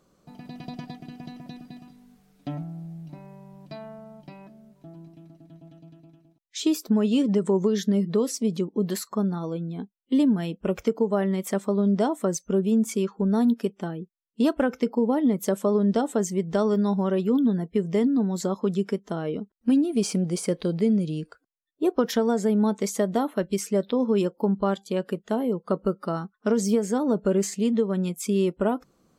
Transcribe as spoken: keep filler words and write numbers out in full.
Шість моїх дивовижних досвідів удосконалення. Лімей, практикувальниця Фалунь-Дафа з провінції Хунань, Китай. Я практикувальниця Фалунь-Дафа з віддаленого району на південному заході Китаю. Мені вісімдесят один рік. Я почала займатися дафа після того, як Компартія Китаю, ка пе ка, розв'язала переслідування цієї практики